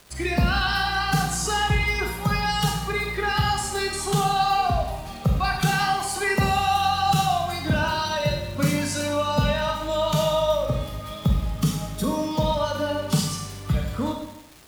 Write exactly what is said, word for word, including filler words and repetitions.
Грязь рифмы от прекрасных слов, бокал с вином играет, призывая вновь ту молодость, как